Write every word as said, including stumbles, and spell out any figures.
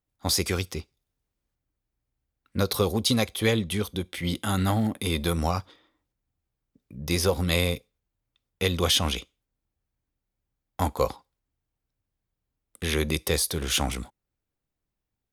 en sécurité. Notre routine actuelle dure depuis un an et deux mois. Désormais, elle doit changer. Encore. Je déteste le changement.